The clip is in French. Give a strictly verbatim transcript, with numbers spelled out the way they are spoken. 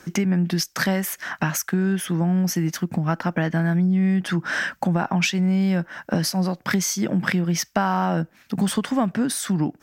même de stress, parce que souvent c'est des trucs qu'on rattrape à la dernière minute ou qu'on va enchaîner euh, sans ordre précis, on priorise pas, euh, donc on se retrouve un peu sous l'eau.